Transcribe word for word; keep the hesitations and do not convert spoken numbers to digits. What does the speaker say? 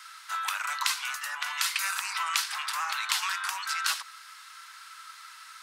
La guerra con i miei demoni che arrivano puntuali come conti da